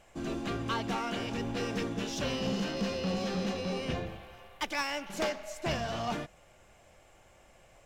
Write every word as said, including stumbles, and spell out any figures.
I got a hippie hippie shake. I can't sit still.